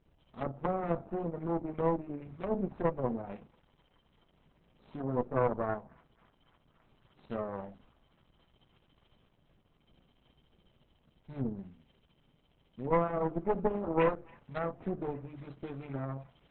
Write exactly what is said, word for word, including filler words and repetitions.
I planned on seeing the movie maybe, maybe Sunday night. See what it's all about. So, hmm. Well, it was a good day at work. Not too busy, just busy now.